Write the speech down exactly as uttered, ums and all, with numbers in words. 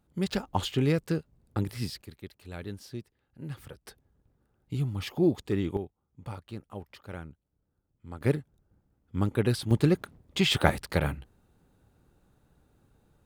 مےٚ چھےٚ آسٹریلیا تہٕ انگریز کرکٹ کھلاڑین سۭتۍ نفرت یم مشکوک طریقو باقین آؤٹ چھ کران مگر منکڈنگس متعلق چھ شکایت کران۔